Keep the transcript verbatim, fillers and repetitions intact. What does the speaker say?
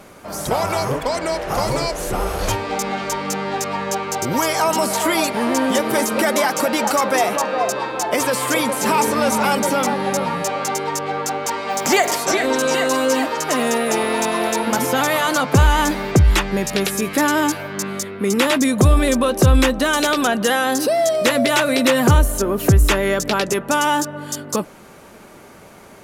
Turn up, turn up, turn up. We on the street, you pesca di acqua di gobe. It's the streets hustlers anthem. Ma sorry ano pa, me pesca. Me nyabi go me bottom me down on my dad. They be we the hustle, free say a pa de pa.